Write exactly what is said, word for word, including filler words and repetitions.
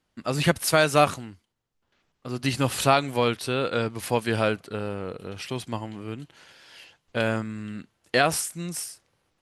Also ich habe zwei Sachen, also die ich noch fragen wollte, äh, bevor wir halt äh, äh, Schluss machen würden. Ähm, erstens.